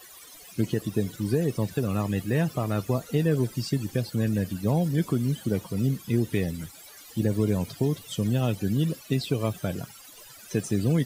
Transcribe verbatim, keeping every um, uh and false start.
Le capitaine Touzet est entré dans l'armée de l'air par la voie élève-officier du personnel navigant, mieux connu sous l'acronyme E O P N. Il a volé entre autres sur Mirage deux mille et sur Rafale. Cette saison, il